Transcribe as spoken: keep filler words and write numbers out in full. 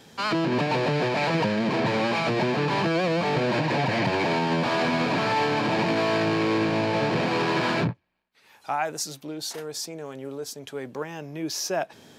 Hi, this is Blue Saraceno, and you're listening to a brand new set